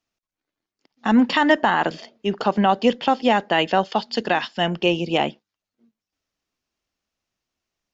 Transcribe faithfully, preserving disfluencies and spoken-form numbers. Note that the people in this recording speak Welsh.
Amcan y bardd yw cofnodi'r profiadau fel ffotograff mewn geiriau.